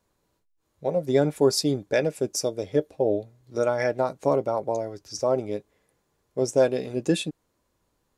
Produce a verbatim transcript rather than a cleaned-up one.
One of the unforeseen benefits of the hip hole that I had not thought about while I was designing it was that in addition